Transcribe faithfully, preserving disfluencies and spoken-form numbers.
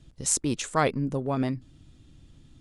The speech frightened the woman.